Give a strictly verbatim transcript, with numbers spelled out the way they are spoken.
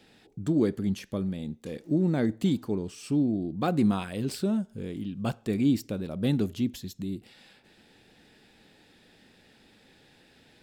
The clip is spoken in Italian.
Due principalmente, un articolo su Buddy Miles, eh, il batterista della Band of Gypsys di